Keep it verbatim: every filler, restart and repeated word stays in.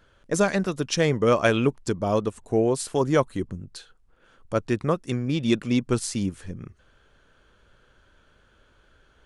As I entered the chamber, I looked about, of course, for the occupant, but did not immediately perceive him.